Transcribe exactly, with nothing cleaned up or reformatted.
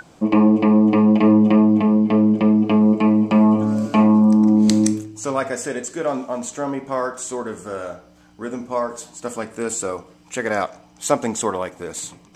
So like I said, it's good on, on strummy parts, sort of uh, rhythm parts, stuff like this, so check it out. Something sort of like this.